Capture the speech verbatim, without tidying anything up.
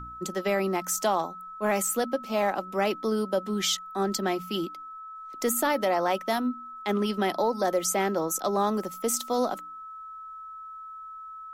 to the very next stall, where I slip a pair of bright blue babouches onto my feet, decide that I like them, and leave my old leather sandals along with a fistful of